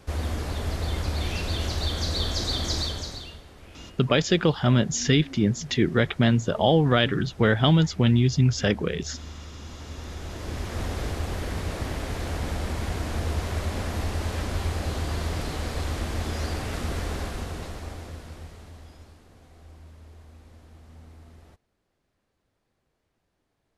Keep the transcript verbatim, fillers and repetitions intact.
The Bicycle Helmet Safety Institute recommends that all riders wear helmets when using Segways.